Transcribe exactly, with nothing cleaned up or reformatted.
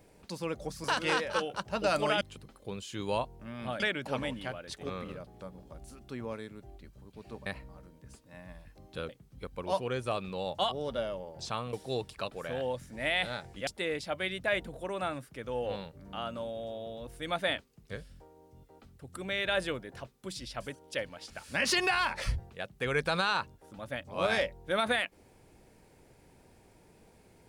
とそれこすだけただのちょっと今週は晴れるために言われてキャッチコピーだったのがずっと言われるっていうこういうことがあるんですね。じゃあやっぱり恐山のそうだよシャン後期かこれ。そうですね。やって喋りたいところなんですけど、うん、あのー、すいません。え？匿名ラジオでタップし喋っちゃいました。何してんだやってくれたな。すいません。おいすいません。